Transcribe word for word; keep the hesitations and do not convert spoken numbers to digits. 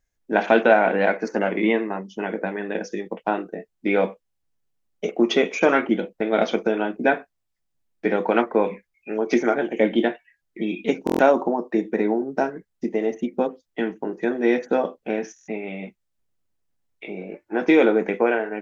La falta de acceso a la vivienda me suena que también debe ser importante. Digo, escuché, yo no alquilo, tengo la suerte de no alquilar, pero conozco muchísima gente que alquila y he escuchado cómo te preguntan si tenés hijos en función de eso, es, eh, eh, no te digo lo que te cobran en